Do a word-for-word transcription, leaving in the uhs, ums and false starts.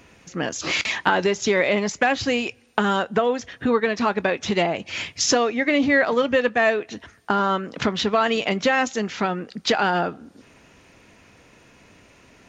Christmas uh, this year, and especially uh, those who we're going to talk about today. So you're going to hear a little bit about um, from Shivani and Jess and from uh,